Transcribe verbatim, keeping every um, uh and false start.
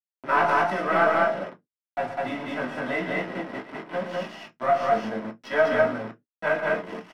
German, German,